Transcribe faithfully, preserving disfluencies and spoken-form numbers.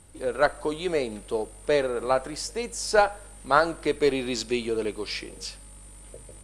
raccoglimento per la tristezza, ma anche per il risveglio delle coscienze.